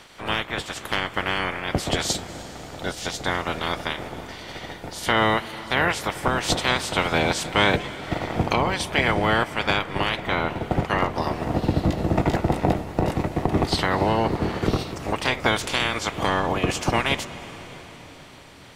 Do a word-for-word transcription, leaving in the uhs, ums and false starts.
The mic is just clapping out, and it's just, it's just down to nothing. So, there's the first test of this, but always be aware for that mica problem. So we'll, we'll take those cans apart. We use twenty...